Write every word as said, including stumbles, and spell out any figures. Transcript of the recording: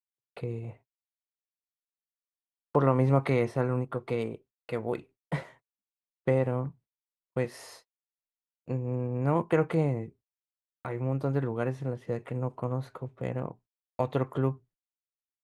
que por lo mismo que es al único que que voy. Pero, pues, mm, no, creo que hay un montón de lugares en la ciudad que no conozco, pero otro club